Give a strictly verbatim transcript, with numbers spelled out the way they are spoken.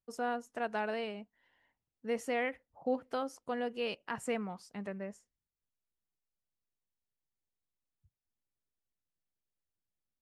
cosas, tratar de, de ser justos con lo que hacemos, ¿entendés?